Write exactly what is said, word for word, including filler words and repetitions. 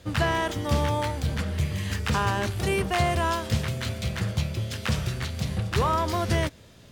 Inverno arriverà, l'uomo del